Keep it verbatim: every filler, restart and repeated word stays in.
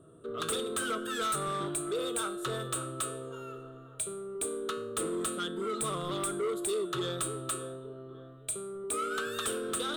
I'm ready pull up, pull up, main answer. You can do more, no stay there.